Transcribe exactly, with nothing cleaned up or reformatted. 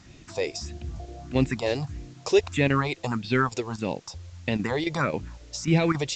face. Once again, click Generate and observe the result. And there you go. See how we've achieved